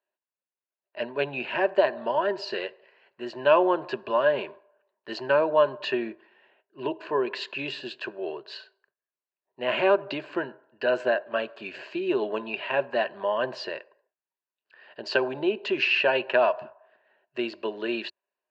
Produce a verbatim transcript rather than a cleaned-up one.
And when you have that mindset, there's no one to blame. There's no one to look for excuses towards. Now, how different does that make you feel when you have that mindset? And so we need to shake up these beliefs